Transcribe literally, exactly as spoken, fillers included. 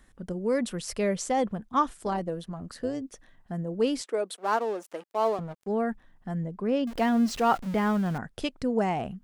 But the words were scarce said when off fly those monks' hoods, and the waist robes rattle as they fall on the floor, and the grey gowns drop down and are kicked away.